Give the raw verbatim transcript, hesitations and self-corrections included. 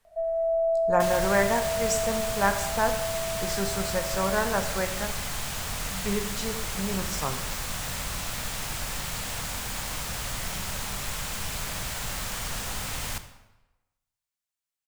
la noruega Kristen Flagstad y su sucesora, la sueca Birgit Nilsson.